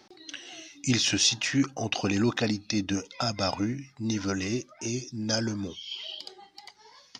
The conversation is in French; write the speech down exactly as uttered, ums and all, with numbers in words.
Il se situe entre les localités de Habaru, Niveley et Nallemont.